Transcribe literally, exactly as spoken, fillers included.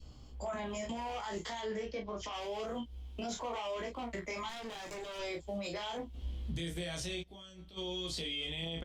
con el mismo alcalde que por favor nos colabore con el tema de, la, de lo de fumigar. ¿Desde hace cuánto se viene